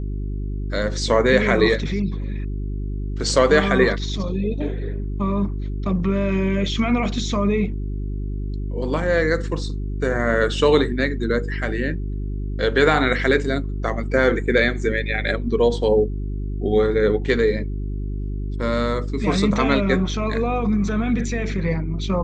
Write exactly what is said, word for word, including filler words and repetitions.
آه، في السعودية رحت حاليا. فين؟ في السعودية اه رحت حاليا. السعودية. اه. طب آه، اشمعنى رحت السعودية؟ والله هي جت فرصة آه، شغل هناك دلوقتي حاليا. آه، بعيد عن الرحلات اللي أنا كنت عملتها قبل كده أيام زمان، يعني أيام دراسة و... و... وكده يعني. ففي يعني فرصة انت عمل جت. ما شاء الله من زمان بتسافر، يعني ما شاء